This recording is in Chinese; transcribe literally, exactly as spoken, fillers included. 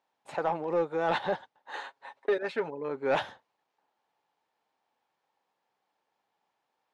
猜到摩洛哥了，对，那是摩洛哥。